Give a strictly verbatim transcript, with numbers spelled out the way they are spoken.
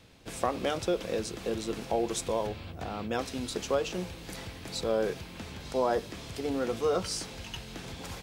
Front mount it as it is an older style uh, mounting situation. So by getting rid of this,